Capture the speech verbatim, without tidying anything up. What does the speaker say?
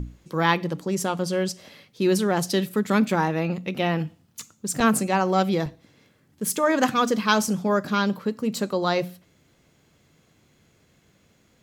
bragged to the police officers he was arrested for drunk driving. Again, Wisconsin, gotta love you. The story of the haunted house in Horicon quickly took a life